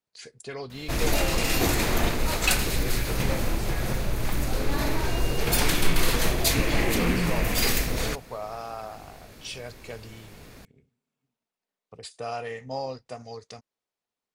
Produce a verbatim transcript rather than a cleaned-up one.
Se te lo dico. Questo qua cerca di prestare molta, molta